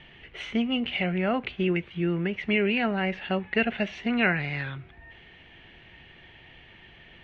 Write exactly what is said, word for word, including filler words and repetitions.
Singing karaoke with you makes me realize how good of a singer I am.